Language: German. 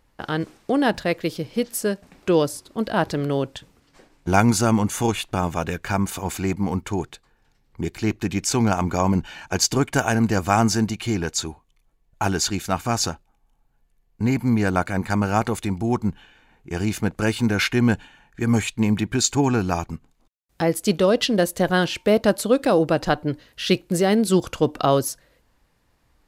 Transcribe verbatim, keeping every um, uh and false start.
an unerträgliche Hitze, Durst und Atemnot. Langsam und furchtbar war der Kampf auf Leben und Tod. Mir klebte die Zunge am Gaumen, als drückte einem der Wahnsinn die Kehle zu. Alles rief nach Wasser. Neben mir lag ein Kamerad auf dem Boden. Er rief mit brechender Stimme, wir möchten ihm die Pistole laden. Als die Deutschen das Terrain später zurückerobert hatten, schickten sie einen Suchtrupp aus.